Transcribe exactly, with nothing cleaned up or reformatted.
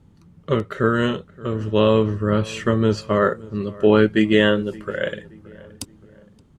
A current of love rushed from his heart, and the boy began to pray.